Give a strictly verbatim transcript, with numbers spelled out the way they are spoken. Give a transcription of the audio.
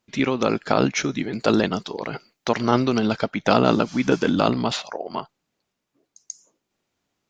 Ritirò dal calcio diventa allenatore, tornando nella capitale alla guida dell'Almas Roma.